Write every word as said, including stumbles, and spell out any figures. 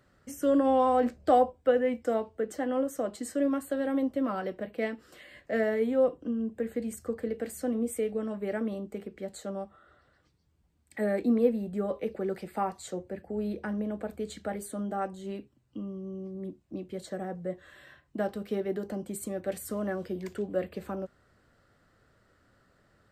Sono il top dei top, cioè non lo so, ci sono rimasta veramente male perché eh, io mh, preferisco che le persone mi seguano veramente, che piacciono eh, i miei video e quello che faccio, per cui almeno partecipare ai sondaggi mh, mi, mi piacerebbe, dato che vedo tantissime persone, anche youtuber, che fanno